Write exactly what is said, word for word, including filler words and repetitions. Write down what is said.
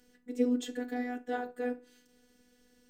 Где лучше какая атака?